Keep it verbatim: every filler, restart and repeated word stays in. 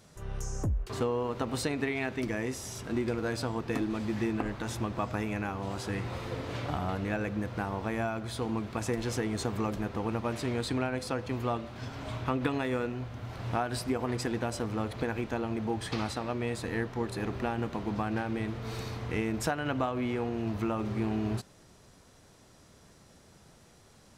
So, tapos na yung training natin guys. Andito na tayo sa hotel, magdi-dinner, tapos magpapahinga na ako kasi uh, nilalagnat na ako. Kaya gusto ko magpasensya sa inyo sa vlog na to. Kung napansin nyo, simula nag-start yung vlog hanggang ngayon, halos di ako nagsalita sa vlogs. Pinakita lang ni Bogs kung nasaan kami, sa airport, sa aeroplano, pagbaba namin. And sana nabawi yung vlog, yung